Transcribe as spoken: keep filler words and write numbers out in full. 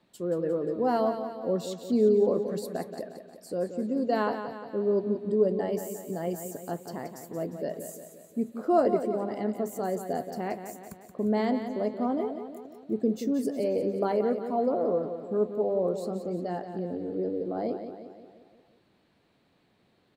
really, really well, or skew or perspective. So if you do that, it will do a nice, nice uh, text like this. You could, if you want to emphasize that text, command click on it. You can choose a lighter color or purple or something that you know you really like.